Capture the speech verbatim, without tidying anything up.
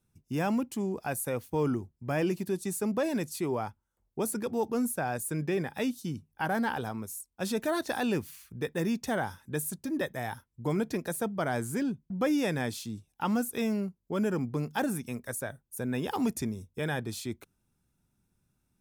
ya mutu a Sao Paulo bayan likitoci sun bayyana cewa wasu gaɓoɓinsa sun daina aiki a ranar Alhamis. A shekara ta alif da ɗari tara da sittin da ɗaya, gwamnatin ƙasar Brazil bayyana shi a matsayin wani rumbun arzikin ƙasar, sannan ya mutu ne yana da shekaru